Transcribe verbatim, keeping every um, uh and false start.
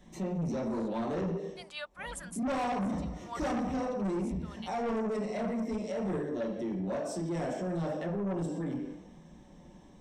Things ever wanted. Into your presence. Mom, come help me. I want to win everything ever. Like, dude, what? So yeah, sure enough, everyone is pretty